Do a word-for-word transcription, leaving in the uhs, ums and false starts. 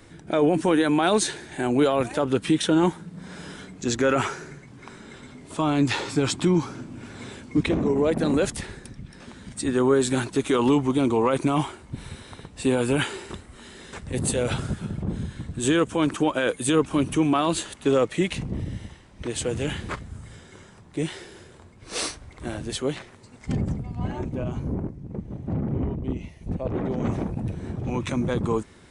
Uh, one point eight miles, and we are on top of the peaks right now. Just gotta find, there's two, we can go right and left. It's either way, it's gonna take you a loop. We're gonna go right now. See right there? It's uh, zero point two miles to the peak. This right there. Okay. Uh, this way. And uh, we will be probably going, when we come back, go